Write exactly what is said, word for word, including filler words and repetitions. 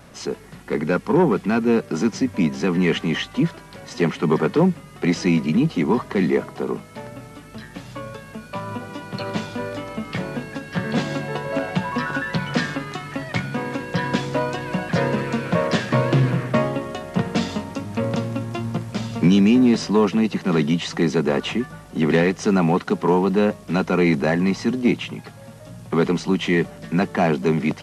когда провод надо зацепить за внешний штифт с тем, чтобы потом присоединить его к коллектору. Не менее сложной технологической задачей является намотка провода на тороидальный сердечник. В этом случае на каждом витке